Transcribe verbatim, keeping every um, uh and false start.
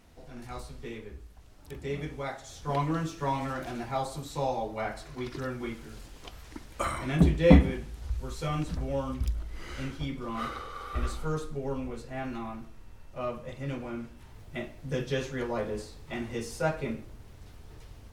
and the house of David. But David waxed stronger and stronger, and the house of Saul waxed weaker and weaker. And unto David were sons born in Hebron, and his firstborn was Amnon of Ahinoam, and the Jezreelitess, and his second